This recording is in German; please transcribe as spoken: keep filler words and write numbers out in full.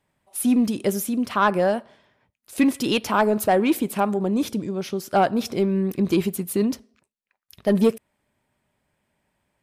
sieben, die, also sieben Tage, fünf Diättage und zwei Refeeds haben, wo wir nicht im Überschuss, äh, nicht im, im Defizit sind, dann wirkt